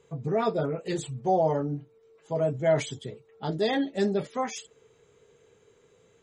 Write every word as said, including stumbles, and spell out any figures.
a brother is born for adversity. And then in the first